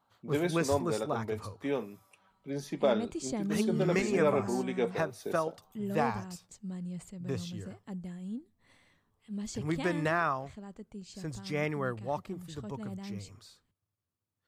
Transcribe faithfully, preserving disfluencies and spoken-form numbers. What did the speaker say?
Debe su nombre a la convención principal institución de la Primera República Francesa. And we've been now, since January, walking through the book of James.